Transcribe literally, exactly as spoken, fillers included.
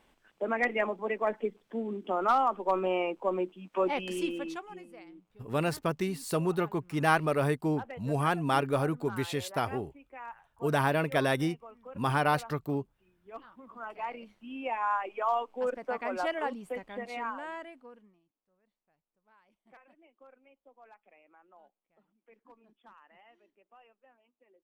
Poi magari diamo pure qualche spunto, no? Come, come tipo di... sì, facciamo un esempio. वनस्पति समुद्रको किनारमा रहेको मुहान मार्गहरूको विशेषता हो। उदाहरणका लागि महाराष्ट्रको magari sia yogurt. Aspetta, cancello la lista, cancellare cornetto, perfetto, vai. Carne cornetto con la crema, no, per cominciare, eh, perché poi ovviamente le